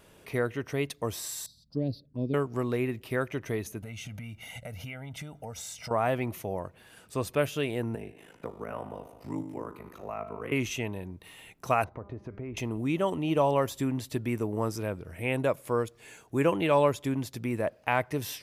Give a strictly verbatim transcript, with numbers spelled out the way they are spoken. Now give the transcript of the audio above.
character traits or stress other related character traits that they should be adhering to or striving for. So especially in the, the realm of group work and collaboration and class participation, we don't need all our students to be the ones that have their hand up first. We don't need all our students to be that active